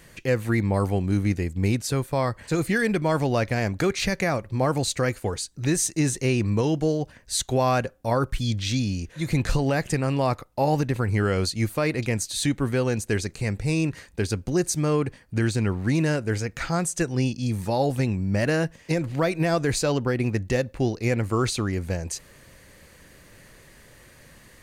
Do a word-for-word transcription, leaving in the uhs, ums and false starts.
every Marvel movie they've made so far. So if you're into Marvel like I am, go check out Marvel Strike Force. This is a mobile squad R P G. You can collect and unlock all the different heroes. You fight against supervillains. There's a campaign, there's a blitz mode, there's an arena, there's a constantly evolving meta. And right now they're celebrating the Deadpool anniversary event.